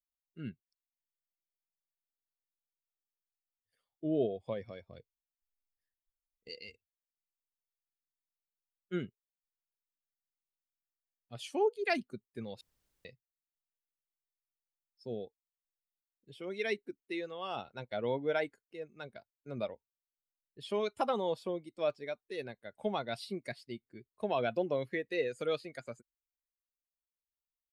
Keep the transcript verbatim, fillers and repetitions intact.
うん。おお、はいはいはい。ええ。うん。あ、将棋ライクってのをて。そう。将棋ライクっていうのは、なんかローグライク系なんか、なんだろう。しょうただの将棋とは違って、なんか駒が進化していく。駒がどんどん増えて、それを進化させ